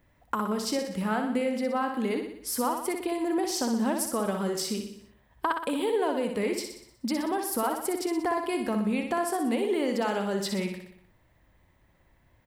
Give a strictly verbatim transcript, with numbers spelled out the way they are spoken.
आवश्यक ध्यान देल जेबाक लेल स्वास्थ्य केन्द्रमे संघर्ष कऽ रहल छी आ एहन लगैत अछि जे हमर स्वास्थ्य चिन्ताकेँ गम्भीरतासँ नहि लेल जा रहल छैक।